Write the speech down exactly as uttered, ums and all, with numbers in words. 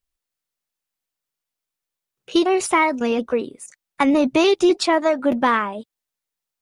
Peter sadly agrees, and they bid each other goodbye.